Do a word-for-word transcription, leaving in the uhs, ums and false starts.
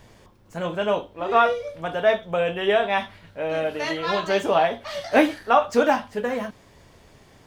สนุกสนุกแล้วก็มันจะได้เบิร์นเยอะๆไงเออดีๆหุ่นสวยๆเอ้ยแล้วชุดอะชุดได้ยัง